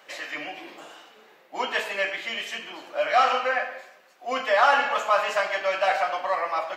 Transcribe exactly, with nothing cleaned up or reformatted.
Ούτε στην επιχείρησή του εργάζονται, ούτε άλλοι προσπαθήσαν και το εντάξαν το πρόγραμμα αυτό.